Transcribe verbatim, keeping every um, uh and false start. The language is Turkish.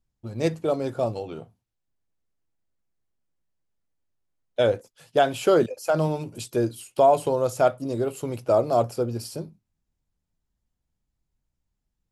Net bir Americano oluyor. Evet. Yani şöyle sen onun işte daha sonra sertliğine göre su miktarını artırabilirsin.